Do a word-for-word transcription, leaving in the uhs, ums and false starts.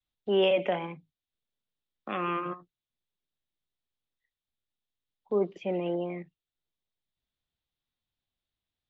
ये तो है। हाँ। कुछ नहीं है।